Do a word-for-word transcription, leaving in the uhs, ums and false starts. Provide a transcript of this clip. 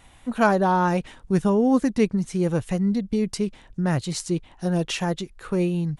cried I, with all the dignity of offended beauty, majesty, and her tragic queen.